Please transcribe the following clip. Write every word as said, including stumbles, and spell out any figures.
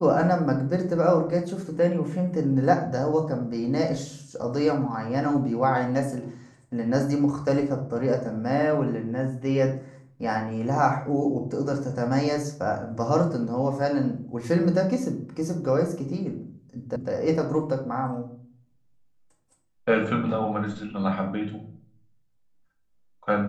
وانا لما كبرت بقى ورجعت شفته تاني وفهمت ان لا، ده هو كان بيناقش قضية معينة وبيوعي الناس ال- ان الناس دي مختلفة بطريقة ما، وان الناس ديت يعني لها حقوق وبتقدر تتميز. فانبهرت ان هو فعلا، والفيلم ده كسب كسب جوائز كتير. انت انت ايه تجربتك معاه؟ الفيلم ده أول ما نزل أنا حبيته. كان